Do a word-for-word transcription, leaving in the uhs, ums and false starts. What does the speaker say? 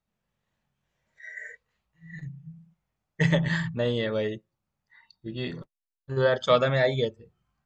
नहीं है भाई, क्योंकि दो हज़ार चौदह में आ ही गए थे।